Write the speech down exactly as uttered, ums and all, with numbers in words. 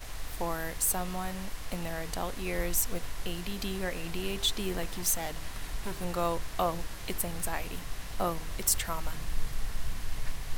for someone in their adult years with A D D or A D H D, like you said, who can go, oh, it's anxiety, oh, it's trauma.